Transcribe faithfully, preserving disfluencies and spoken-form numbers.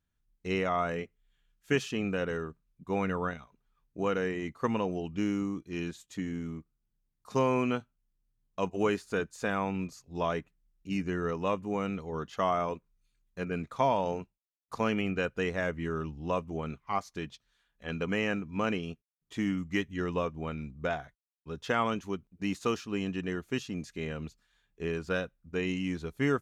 A I phishing that are going around. What a criminal will do is to clone a voice that sounds like either a loved one or a child, and then call claiming that they have your loved one hostage and demand money to get your loved one back. The challenge with these socially engineered phishing scams is that they use a fear